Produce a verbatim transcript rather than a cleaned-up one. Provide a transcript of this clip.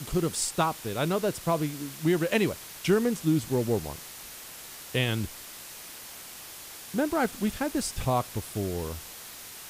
could have stopped it. I know that's probably weird. But anyway, Germans lose World War One. And remember, I've, we've had this talk before